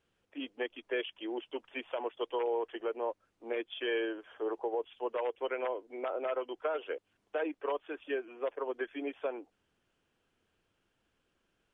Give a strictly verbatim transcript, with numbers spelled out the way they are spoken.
tí nejakí težkí ústupci, samo što to očigledno neće rukovodstvo da otvoreno na, narodu kaže. Taj proces je zapravo definisan